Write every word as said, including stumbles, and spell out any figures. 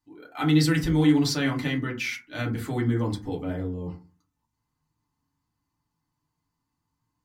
I mean, is there anything more you want to say on Cambridge uh, before we move on to Port Vale? Or